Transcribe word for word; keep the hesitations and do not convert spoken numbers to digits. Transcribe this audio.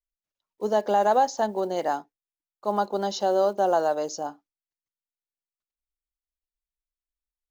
Ho declarava Sangonera, com a coneixedor de la devesa.